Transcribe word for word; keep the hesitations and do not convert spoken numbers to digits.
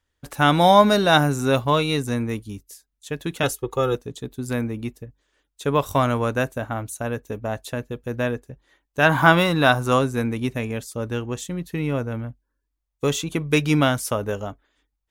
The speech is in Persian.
تمام لحظه های زندگیت، چه تو کسب و کارته، چه تو زندگیته، چه با خانوادت، همسرت، بچت، پدرت، در همه لحظه های زندگیت اگر صادق باشی میتونی یه آدمه باشی که بگی من صادقم.